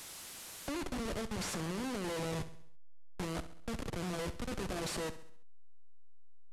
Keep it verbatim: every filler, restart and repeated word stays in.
Tyypillinen etnissä on innollinen ja etnipäiväinen tyytyväisyys.